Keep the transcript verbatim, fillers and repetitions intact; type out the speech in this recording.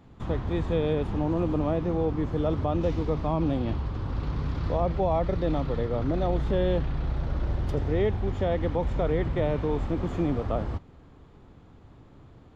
Factory से उन्होंने बनवाए थे वो अभी फ़िलहाल बंद है क्योंकि काम नहीं है, तो आपको ऑर्डर देना पड़ेगा। मैंने उससे रेट पूछा है कि बॉक्स का रेट क्या है, तो उसने कुछ नहीं बताया।